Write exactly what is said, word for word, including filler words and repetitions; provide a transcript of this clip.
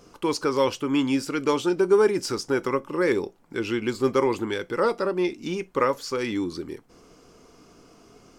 Кто сказал, что министры должны договориться с Network Rail, железнодорожными операторами и профсоюзами?